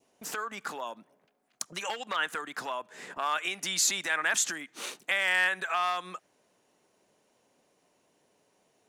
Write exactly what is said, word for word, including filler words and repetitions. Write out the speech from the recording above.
thirty Club, the old nine thirty Club uh, in D C down on F Street, and um,